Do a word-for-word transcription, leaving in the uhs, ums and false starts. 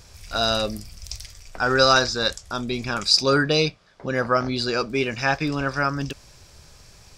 Um, I realize that I'm being kind of slow today whenever I'm usually upbeat and happy whenever I'm in